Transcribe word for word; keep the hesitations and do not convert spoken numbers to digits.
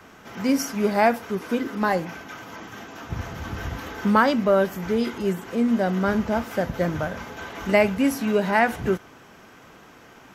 This you have to fill my. My birthday is in the month of September. Like this you have to